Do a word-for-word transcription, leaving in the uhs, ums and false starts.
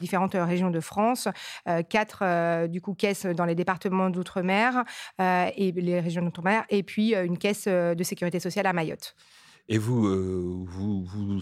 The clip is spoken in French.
différentes régions de France, euh, quatre euh, du coup caisses dans les départements d'outre-mer euh, et les régions d'outre-mer, et puis euh, une caisse de sécurité sociale à Mayotte. Et vous, euh, vous, vous